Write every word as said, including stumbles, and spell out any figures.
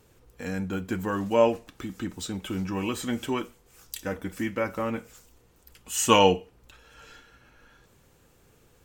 and uh, did very well. Pe- people seem to enjoy listening to it. Got good feedback on it. So